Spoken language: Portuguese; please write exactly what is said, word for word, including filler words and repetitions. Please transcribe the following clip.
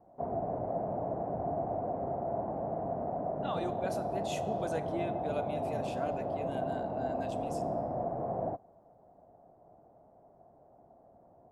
Não, eu peço até desculpas aqui pela minha viajada aqui na, na- na- nas minhas